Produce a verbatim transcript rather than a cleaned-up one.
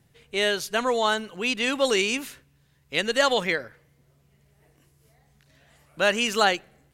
is, number one, we do believe in the devil here. But he's like,